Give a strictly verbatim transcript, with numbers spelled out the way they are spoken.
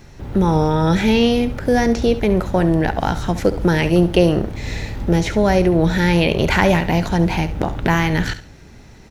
หมอให้เพื่อนที่เป็นคนแบบว่าเขาฝึกมาเก่งๆมาช่วยดูให้อะไรอย่างนี้ถ้าอยากได้คอนแทคบอกได้นะคะ